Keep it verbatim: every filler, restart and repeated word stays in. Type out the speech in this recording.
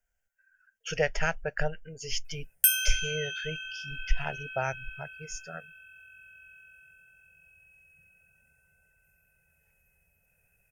Zu der Tat bekannten sich die Tehriki-Taliban Pakistan.